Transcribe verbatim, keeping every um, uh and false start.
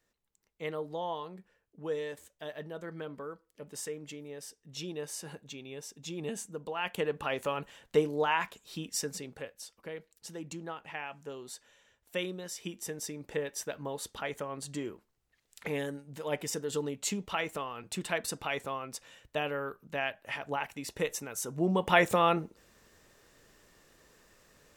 And along with a, another member of the same genus, genus, genius, genus, the black-headed python, they lack heat-sensing pits, okay? So they do not have those famous heat-sensing pits that most pythons do. And like I said, there's only two python, two types of pythons that are that have, lack these pits, and that's the Woma python.